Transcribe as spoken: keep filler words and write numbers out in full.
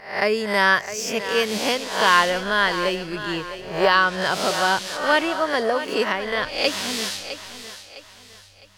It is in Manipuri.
ꯑꯩꯅ ꯁꯦꯀꯦꯟ ꯍꯦꯟ ꯀꯥꯔ ꯑꯃ ꯂꯩꯕꯒꯤ ꯌꯥꯝꯅ ꯑꯐꯕ ꯋꯥꯔꯦꯞ ꯑꯃ ꯂꯧꯈꯤ ꯍꯥꯏꯅ ꯑꯩ ꯈꯜꯂꯤ꯫